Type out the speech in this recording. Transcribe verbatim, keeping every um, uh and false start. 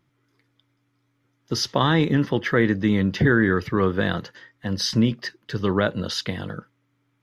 The spy infiltrated the interior through a vent and sneaked to the retina scanner.